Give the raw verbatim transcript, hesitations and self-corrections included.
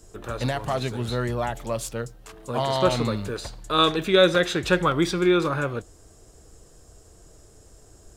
and that project was very lackluster. Like um, especially like this. Um, if you guys actually check my recent videos, I have a